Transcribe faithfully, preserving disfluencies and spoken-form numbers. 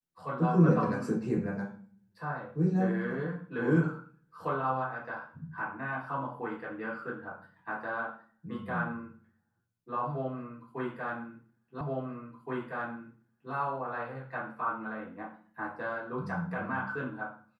คนเราก็คือเหมือนเป็นต้องหนังสือพิมพ์แล้วนะใช่หรือเฮ้ยแล้วหรือโอ้คนเราอะอาจจะหันหน้าเข้ามาคุยกันเยอะขึ้นครับอาจจะอืมีการมล้อมวงคุยกันล้อมวงคุยกันเล่าอะไรให้กันฟังอะไรอย่างเงี้ยอาจจะรู้อืจักกันมากมขึ้นครับ